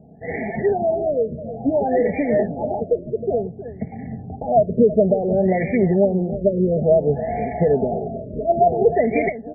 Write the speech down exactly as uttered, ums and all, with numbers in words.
You want me to see you? I had to put somebody on like she was the one who was right here forever. Put it down.